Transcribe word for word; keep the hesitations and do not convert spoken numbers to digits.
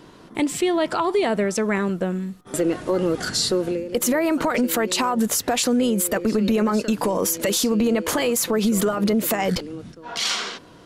and feel like all the others around them. It's very important for a child with special needs that we would be among equals, that he will be in a place where he's loved and fed.